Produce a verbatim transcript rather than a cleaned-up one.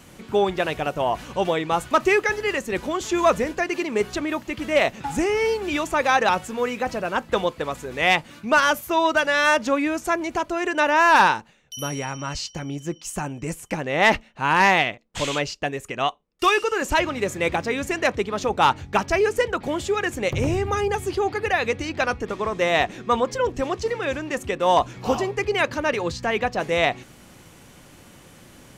結構多いんじゃないかなと思います。まあ、っていう感じでですね、今週は全体的にめっちゃ魅力的で、全員に良さがあるあつ森ガチャだなって思ってますよね。まあそうだな、女優さんに例えるなら、まあ山下美月さんですかね。はい。この前知ったんですけど。ということで最後にですね、ガチャ優先度やっていきましょうか。ガチャ優先度今週はですね、エーマイナス 評価ぐらい上げていいかなってところで、まあもちろん手持ちにもよるんですけど、個人的にはかなり推したいガチャで、